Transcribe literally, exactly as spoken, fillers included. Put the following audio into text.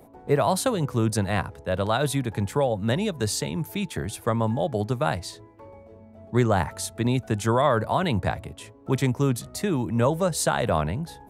It also includes an app that allows you to control many of the same features from a mobile device. Relax beneath the Girard awning package, which includes two Nova side awnings,